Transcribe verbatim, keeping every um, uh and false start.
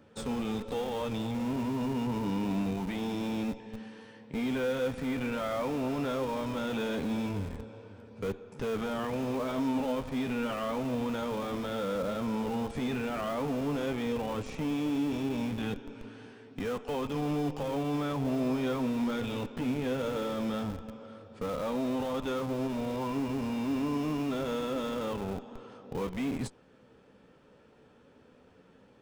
سلطان مبين إلى فرعون وملئه فاتبعوا أمر فرعون وما أمر فرعون برشيد يقدم قومه يوم القيامة فأوردهم النار وبئس